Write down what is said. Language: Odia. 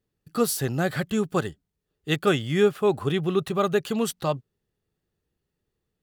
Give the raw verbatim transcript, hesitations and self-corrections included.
ଏକ ସେନା ଘାଟି ଉପରେ ଏକ ୟୁ ଏଫ୍ ଓ ଘୁରି ବୁଲୁଥିବାର ଦେଖି ମୁଁ ସ୍ତ